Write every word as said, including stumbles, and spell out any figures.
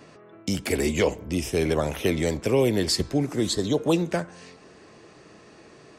Y creyó, dice el Evangelio, entró en el sepulcro y se dio cuenta